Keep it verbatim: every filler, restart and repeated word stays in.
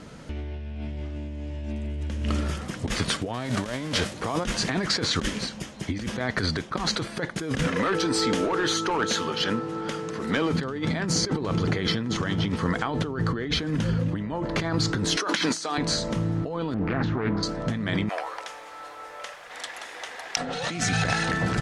With its wide range of products and accessories, EasyPack is the cost-effective emergency water storage solution for military and civil applications ranging from outdoor recreation, remote camps, construction sites, oil and gas rigs, and many more. EasyPack.